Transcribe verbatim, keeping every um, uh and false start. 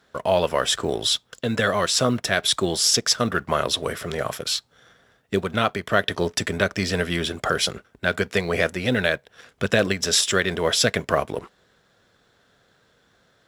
for all of our schools, and there are some TAP schools six hundred miles away from the office. It would not be practical to conduct these interviews in person. Now, good thing we have the internet, but that leads us straight into our second problem.